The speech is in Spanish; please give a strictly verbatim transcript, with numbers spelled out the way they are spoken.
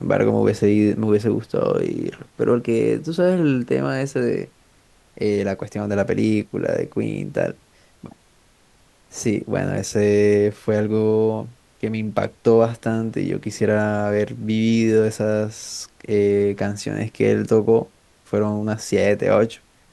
Embargo, me hubiese ido- me hubiese gustado ir. Pero el que, tú sabes el tema ese de eh, la cuestión de la película, de Queen y tal. Sí, bueno, ese fue algo que me impactó bastante. Yo quisiera haber vivido esas eh, canciones que él tocó. Fueron unas siete, ocho.